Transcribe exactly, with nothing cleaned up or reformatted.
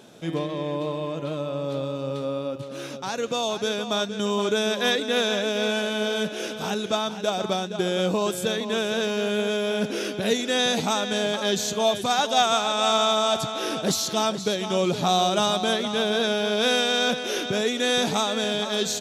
میبارد. ارباب من نور عینه، قلبم در بند حسینه، بین همه عشق و فقط عشقم بین الحرمینه، بین همه عشق